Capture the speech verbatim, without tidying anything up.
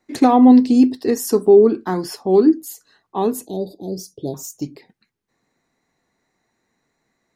Klammern gibt es sowohl aus Holz als auch aus Plastik.